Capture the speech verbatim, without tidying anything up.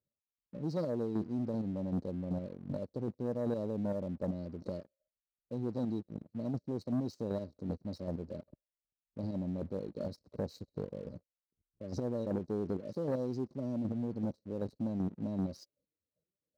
Isä oli intohimoinen tommonen moottoripyöräilijä, oli nuorempana ja tota, ei jotenkin, mä en nyt muista mistä lähtenyt, että mä saan tätä vähemmän nopeukäistä crossipyöräilijää. Ja se vei oli tyytyväinen. Se vei sit vähän niinku muutamaksi vuodeksi men, mennessä.